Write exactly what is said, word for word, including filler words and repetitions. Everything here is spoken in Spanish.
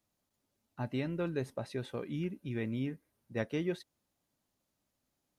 atiendo el despacioso ir y venir de aquellos